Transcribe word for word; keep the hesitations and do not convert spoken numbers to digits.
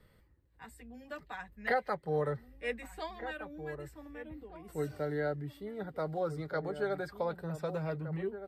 a segunda parte, né? Catapora. Edição número Catapora. um, edição número dois. Foi, tá ali a bichinha, já tá boazinha. Acabou de chegar da escola cansada, já dormiu.